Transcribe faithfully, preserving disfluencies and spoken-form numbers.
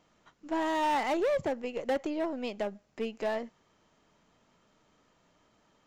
But I guess the bigger the teacher who made the biggest